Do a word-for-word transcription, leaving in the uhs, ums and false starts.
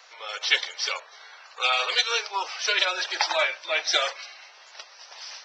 uh, chicken. So uh, let me go ahead and we'll show you how this gets light, lights up.